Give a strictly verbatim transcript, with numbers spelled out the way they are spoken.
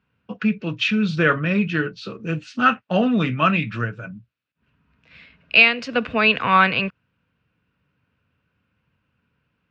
people choose their major. So it's not only money driven. And to the point on